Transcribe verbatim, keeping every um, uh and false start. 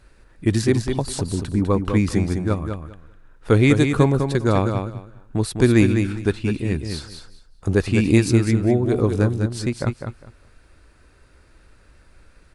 It is impossible to be well-pleasing with God, for he that cometh to God must believe that he is, and that he is a rewarder of them that seek after him.